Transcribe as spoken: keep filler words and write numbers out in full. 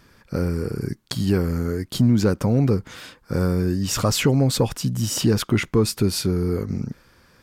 euh, qui, euh, qui nous attendent. Euh, il sera sûrement sorti d'ici à ce que je poste ce,